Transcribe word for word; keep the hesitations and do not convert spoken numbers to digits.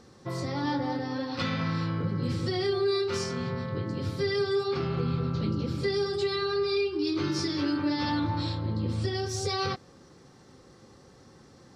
When you feel empty, when you feel lonely, when you feel drowning into the ground, when you feel sad.